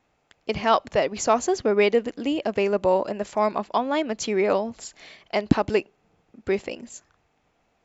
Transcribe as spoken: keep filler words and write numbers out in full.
It helped that resources were readily available in the form of online materials and public briefings.